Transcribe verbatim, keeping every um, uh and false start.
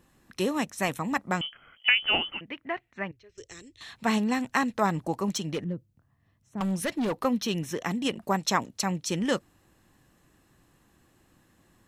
kế hoạch giải phóng mặt bằng, diện tích đất dành cho dự án và hành lang an toàn của công trình điện lực. Song rất nhiều công trình dự án điện quan trọng trong chiến lược